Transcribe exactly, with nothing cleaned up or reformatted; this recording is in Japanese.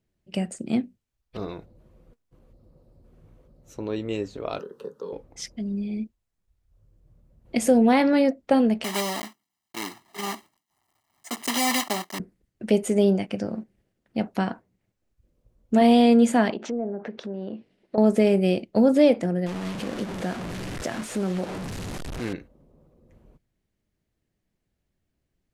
やつね。うん。そのイメージはあるけど。確かにね。え、そう、前も言ったんだけど、卒業旅行と別でいいんだけど、やっぱ、前にさ、いちねんの時に、大勢で、大勢ってほどでもないけど、行った、じゃあ、スノボ。うん。